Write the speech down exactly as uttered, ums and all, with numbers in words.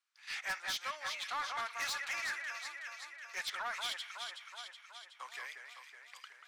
And the stone she's talking about isn't Peter. It's Christ. Okay?